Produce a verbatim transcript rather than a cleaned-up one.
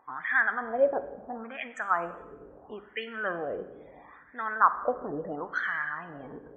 ขอทานแล้วมันไม่ได้แบบมันไม่ได้ enjoy eating เลยนอนหลับก็ฝันถึงลูกค้าอย่างเงี้ย